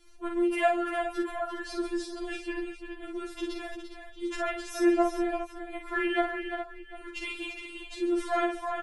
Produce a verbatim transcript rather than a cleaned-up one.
When we gathered after hours of his religion and was content, he tried to say nothing of free every night, never taking heed to the five